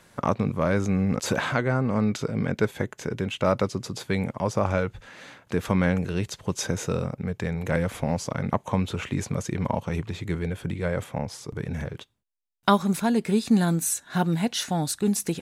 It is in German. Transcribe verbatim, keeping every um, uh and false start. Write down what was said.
Arten und Weisen zu ärgern und im Endeffekt den Staat dazu zu zwingen, außerhalb der formellen Gerichtsprozesse mit den Gaia-Fonds ein Abkommen zu schließen, was eben auch erhebliche Gewinne für die Gaia-Fonds beinhaltet. Auch im Falle Griechenlands haben Hedgefonds günstig